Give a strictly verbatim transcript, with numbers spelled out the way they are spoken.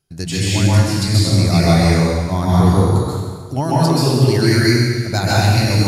that she wanted to do the audio on her work. Lauren was a little leery about how to handle